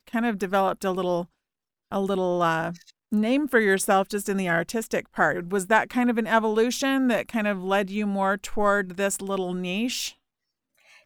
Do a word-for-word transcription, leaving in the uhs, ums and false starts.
kind of developed a little, a little uh, name for yourself just in the artistic part. Was that kind of an evolution that kind of led you more toward this little niche?